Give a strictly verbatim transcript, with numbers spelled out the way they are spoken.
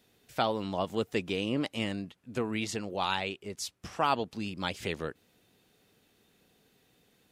fell in love with the game and the reason why it's probably my favorite.